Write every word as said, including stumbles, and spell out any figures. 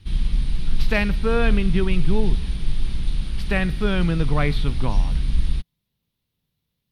Stand firm in doing good. Stand firm in the grace of God.